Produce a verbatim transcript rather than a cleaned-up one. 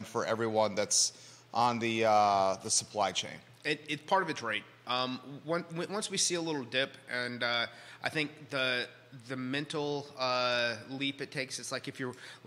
for everyone that's on the uh, the supply chain? It, it part of it's rate. Um, when, once we see a little dip, and uh, I think the the mental uh, leap it takes, it's like if you're